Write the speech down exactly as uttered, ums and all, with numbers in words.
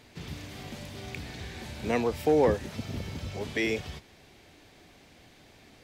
Number four would be